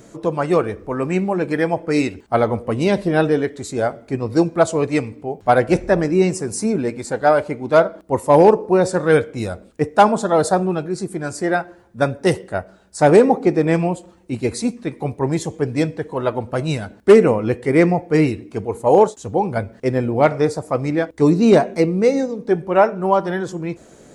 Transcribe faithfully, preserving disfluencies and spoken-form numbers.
mayores. Por lo mismo le queremos pedir a la Compañía General de Electricidad que nos dé un plazo de tiempo para que esta medida insensible que se acaba de ejecutar, por favor, pueda ser revertida. Estamos atravesando una crisis financiera dantesca. Sabemos que tenemos y que existen compromisos pendientes con la compañía, pero les queremos pedir que por favor se pongan en el lugar de esa familia que hoy día, en medio de un temporal, no va a tener el suministro.